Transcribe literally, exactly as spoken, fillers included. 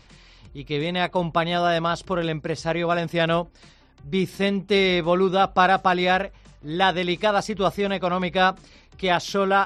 y que viene acompañado además por el empresario valenciano Vicente Boluda para paliar la delicada situación económica que asola